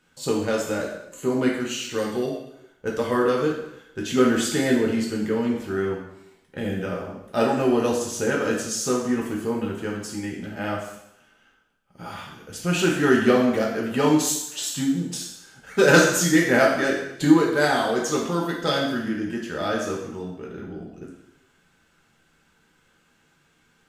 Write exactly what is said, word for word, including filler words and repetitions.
So has that filmmaker's struggle at the heart of it, that you understand what he's been going through. And uh, I don't know what else to say about it. It's just so beautifully filmed, and if you haven't seen Eight and a Half, uh, especially if you're a young guy, a young student that hasn't seen Eight and a Half yet, do it now. It's a perfect time for you to get your eyes open a little bit. It will. It,